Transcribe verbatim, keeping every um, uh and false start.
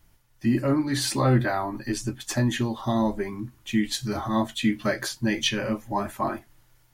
The only slowdown is the potential halving due to the half-duplex nature of Wi-Fi.